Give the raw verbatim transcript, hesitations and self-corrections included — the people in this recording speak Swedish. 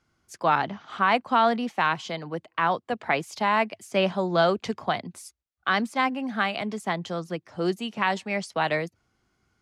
Squad, high quality fashion without the price tag. Say hello to Quince. I'm snagging high-end essentials like cozy cashmere sweaters,